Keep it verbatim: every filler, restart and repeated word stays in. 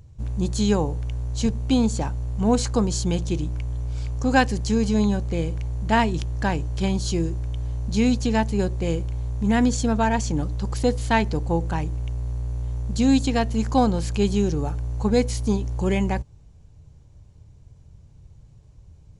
日曜、出品者申し込み締め切り。くがつ中旬予定だいいっかい研修。じゅういちがつ予定南島原市の特設サイト公開。じゅういちがつ以降のスケジュールは個別にご連絡。